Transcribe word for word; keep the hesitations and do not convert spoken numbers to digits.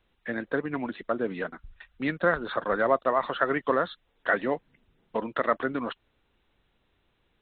en el término municipal de Viana. Mientras desarrollaba trabajos agrícolas, cayó por un terraplén de unos